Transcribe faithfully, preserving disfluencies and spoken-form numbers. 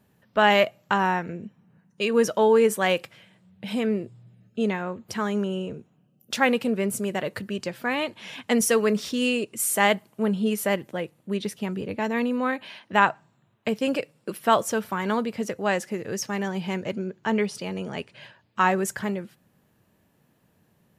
But um, it was always like him, you know, telling me, trying to convince me that it could be different. And so when he said, when he said, like, we just can't be together anymore, that I think it felt so final, because it was, because it was finally him understanding, like, I was kind of